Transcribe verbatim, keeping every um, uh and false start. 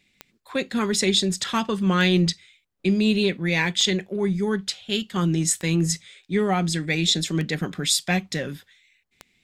quick conversations, top of mind, immediate reaction, or your take on these things, your observations from a different perspective.